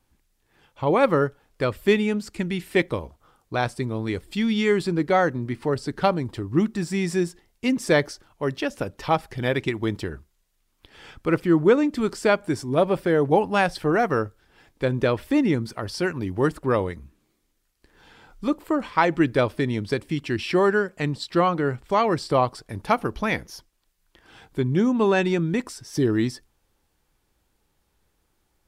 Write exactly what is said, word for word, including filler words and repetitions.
However, delphiniums can be fickle, lasting only a few years in the garden before succumbing to root diseases, insects, or just a tough Connecticut winter. But if you're willing to accept this love affair won't last forever, then delphiniums are certainly worth growing. Look for hybrid delphiniums that feature shorter and stronger flower stalks and tougher plants. The New Millennium Mix series